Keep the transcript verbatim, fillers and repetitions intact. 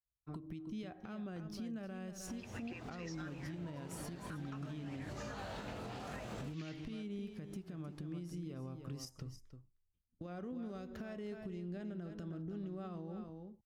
kupitia ama jina la siku au majina ya siku nyingine. Jumapili katika matumizi ya Wakristo. Warumi wa kale kulingana na utamaduni wao